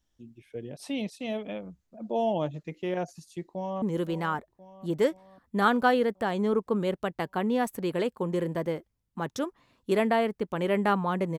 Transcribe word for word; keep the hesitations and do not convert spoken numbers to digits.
de diferença. Sim, sim, é é é bom, a gente tem que assistir com a நிறுவினார். இது நான்காயிரத்து ஐநூறுக்கும் மேற்பட்ட கன்னியாஸ்திரிகளைக் கொண்டிருந்தது மற்றும் இரண்டாயிரத்து பன்னிரண்டாம் ஆண்டு